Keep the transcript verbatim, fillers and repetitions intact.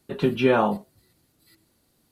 to gel.